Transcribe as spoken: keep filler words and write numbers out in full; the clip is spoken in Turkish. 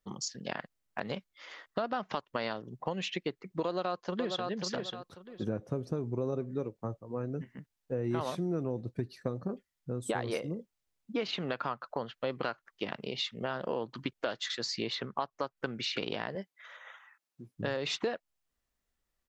olmasın yani. Hani sonra ben Fatma yazdım. Konuştuk ettik. Buraları hatırlıyorsun değil mi sen? Ya, tabii tabii buraları biliyorum kankam aynen. Hı hı. Ee, Tamam. Yeşim'le ne oldu peki kanka? Yani Ya ye, sonrasında. Yeşim'le kanka konuşmayı bıraktık yani. Yeşim yani oldu bitti açıkçası Yeşim. Atlattım bir şey yani. Hı hı. Ee, işte